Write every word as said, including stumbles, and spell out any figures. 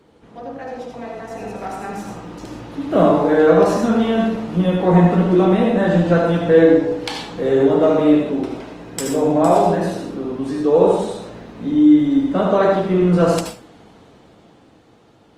Conta pra gente como é que está sendo essa vacinação. Então, é, a vacina vinha, vinha correndo tranquilamente, né? A gente já tinha pego é, o andamento é, normal, né, dos idosos, e tanto a equipe de imunização